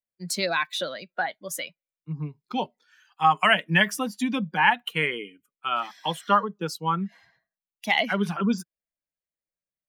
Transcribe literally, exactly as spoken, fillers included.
too, actually, but we'll see. Mm-hmm. Cool. Um, all right, next let's do the Bat Cave. Uh, I'll start with this one. Okay. I was I was